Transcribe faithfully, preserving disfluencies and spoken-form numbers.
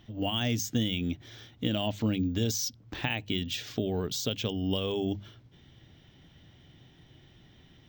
wise thing in offering this package for such a low